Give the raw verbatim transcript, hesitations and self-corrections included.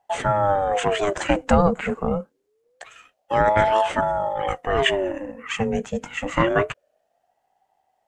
je, je viens très tôt au bureau. Et en arrivant là-bas, je, je médite, je ferme ma